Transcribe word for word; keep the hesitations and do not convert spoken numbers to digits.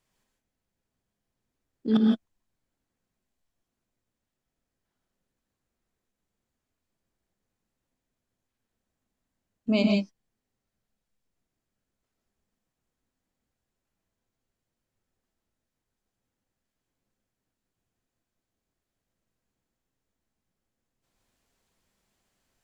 مم. ماشي.